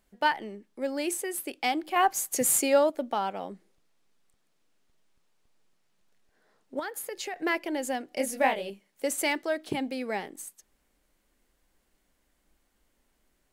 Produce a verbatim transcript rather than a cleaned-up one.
The button releases the end caps to seal the bottle. Once the trip mechanism is ready, the sampler can be rinsed.